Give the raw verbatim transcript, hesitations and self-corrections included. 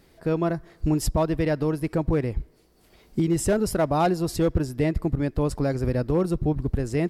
Câmara Municipal de Vereadores de Campo Herê. Iniciando os trabalhos, o senhor presidente cumprimentou os colegas vereadores, o público presente,